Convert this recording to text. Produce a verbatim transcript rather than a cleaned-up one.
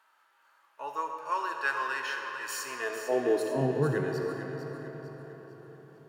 Although polyadenylation is seen in almost all organisms,